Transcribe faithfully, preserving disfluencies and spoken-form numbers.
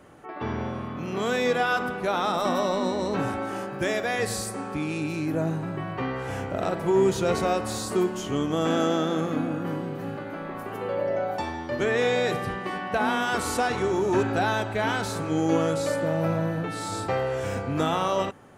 Nu-i rat kal de vestire atpūsas atstuksumā, bet tā sajūta, kas mostās, nav